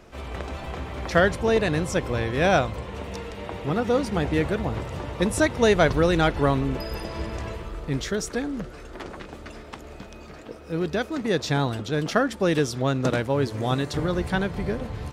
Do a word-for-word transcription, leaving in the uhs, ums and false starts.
Charge Blade and Insect Glaive, yeah. One of those might be a good one. Insect Glaive I've really not grown interest in. It would definitely be a challenge. And Charge Blade is one that I've always wanted to really kind of be good at.